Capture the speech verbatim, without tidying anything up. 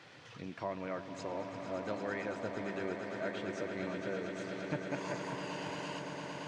in Conway, Arkansas. Uh, don't worry, it has nothing to do with actually sucking on toes.